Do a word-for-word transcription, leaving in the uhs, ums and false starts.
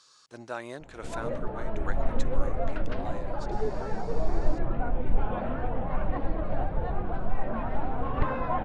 then Diane could have found her way directly to her own people, I asked.